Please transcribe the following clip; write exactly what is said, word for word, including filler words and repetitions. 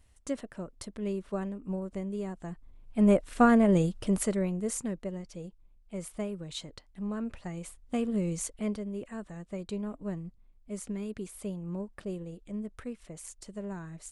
difficult to believe one more than the other, and that finally, considering this nobility as they wish it, in one place they lose and in the other they do not win, as may be seen more clearly in the preface to the Lives.